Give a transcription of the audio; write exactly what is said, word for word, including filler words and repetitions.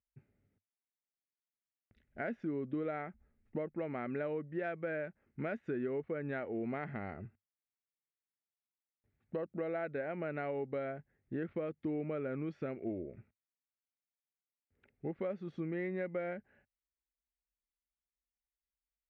Esi wòdo la, kpɔkplɔ mamlɛawo bia be mese yewoƒe nya o mahã. Kpɔkplɔ la ɖe eme na wo be yeƒe towo mele nu sem o. Woƒe susu mee nye be